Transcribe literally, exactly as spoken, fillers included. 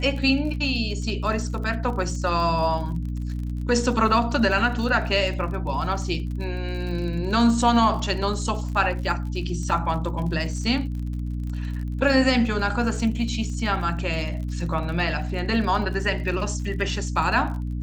e quindi sì, ho riscoperto questo, questo prodotto della natura che è proprio buono, sì. Mm, non sono, cioè non so fare piatti chissà quanto complessi, però ad esempio una cosa semplicissima ma che secondo me è la fine del mondo, ad esempio lo, il pesce spada,